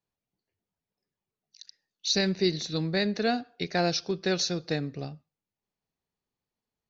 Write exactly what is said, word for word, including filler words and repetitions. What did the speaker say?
Cent fills d'un ventre, i cadascú té el seu temple.